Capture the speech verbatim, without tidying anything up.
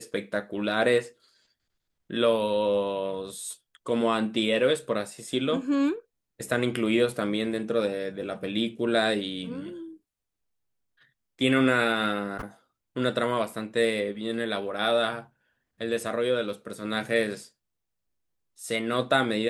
espectaculares, los como antihéroes, por así decirlo, Ujú. están incluidos también dentro de, de la película y Mm. tiene una, una trama bastante bien elaborada. El desarrollo de los personajes se nota a medida